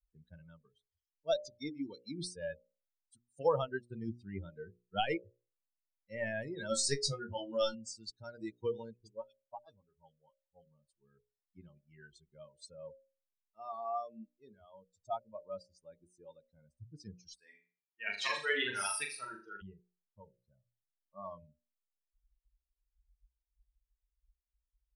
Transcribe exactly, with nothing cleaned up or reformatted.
same kind of numbers. But to give you what you said, four hundred is the new three hundred, right? And, you know, six hundred home runs is kind of the equivalent to what five hundred home, home runs were, you know, years ago. So, um, you know, to talk about Russ's legacy, all that kind of stuff, it's interesting. Yeah, Tom Brady has six hundred thirty-eight. Holy cow. Um,